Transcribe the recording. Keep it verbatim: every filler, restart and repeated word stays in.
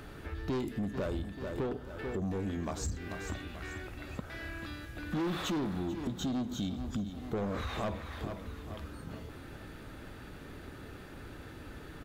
てみたいと思います。YouTube いちにちいっぽんアップ。